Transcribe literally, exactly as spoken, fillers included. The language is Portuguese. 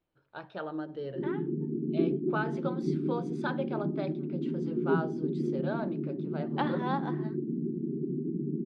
aquela madeira. É quase como se fosse, sabe aquela técnica de fazer vaso de cerâmica que vai rodando? Aham, aham.